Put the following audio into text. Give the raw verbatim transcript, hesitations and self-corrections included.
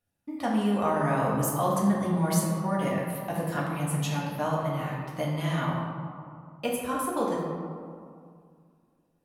W R O was ultimately more supportive of the Comprehensive Child Development Act than now. It's possible to